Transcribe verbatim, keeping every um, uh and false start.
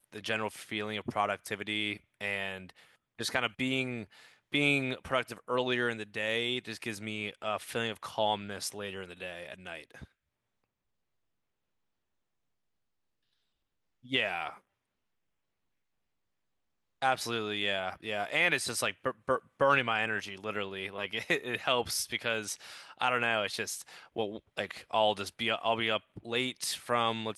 the general feeling of productivity and just kind of being being productive earlier in the day just gives me a feeling of calmness later in the day at night. Yeah, absolutely. Yeah, yeah. And it's just like bur bur burning my energy, literally. Like it, it helps because I don't know. It's just well, like I'll just be I'll be up late from let's